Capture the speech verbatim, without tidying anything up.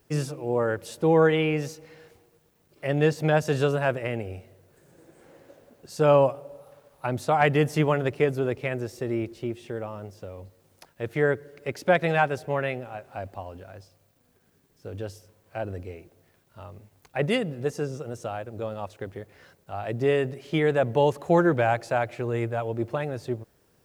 or stories, and this message doesn't have any. So I'm sorry, I did see one of the kids with a Kansas City Chiefs shirt on, so if you're expecting that this morning, I, I apologize. So just out of the gate. Um, I did, this is an aside, I'm going off script here. Uh, I did hear that both quarterbacks, actually, that will be playing the Super Bowl